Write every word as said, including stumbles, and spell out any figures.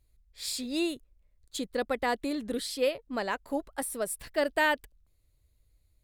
शी! चित्रपटातील दृश्ये मला खूप अस्वस्थ करतात.